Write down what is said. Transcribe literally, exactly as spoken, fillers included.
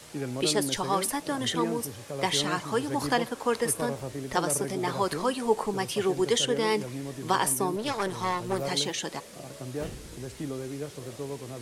بیش از چهارصد دانش آموز در شهرهای مختلف کردستان توسط نهادهای حکومتی ربوده شدند و اسامی آنها منتشر شدند.